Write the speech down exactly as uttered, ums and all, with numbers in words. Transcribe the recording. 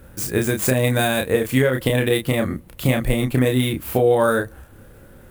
Is it saying that if you have a candidate cam- campaign committee for